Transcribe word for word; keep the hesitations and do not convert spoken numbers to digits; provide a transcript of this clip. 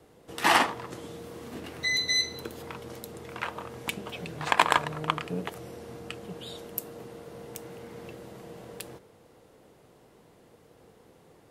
Turn this down a little bit. Oops.